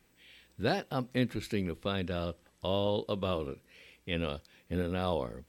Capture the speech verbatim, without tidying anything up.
That I'm interesting to find out all about it in a in an hour.